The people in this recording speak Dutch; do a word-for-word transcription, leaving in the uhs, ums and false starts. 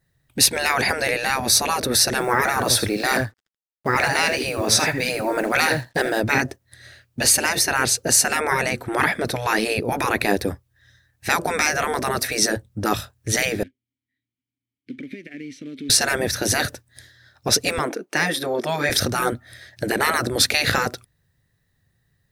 بسم الله والحمد لله والصلاة والسلام على رسول الله وعلى آله وصحبه ومن والاه، أما بعد. Assalamu alaikum wa rahmatullahi wa barakatuh. Welkom bij de Ramadan-adviezen, dag zeven. De profeet alayhi salatu wassalam heeft gezegd: als iemand thuis de wudu heeft gedaan en daarna naar de moskee gaat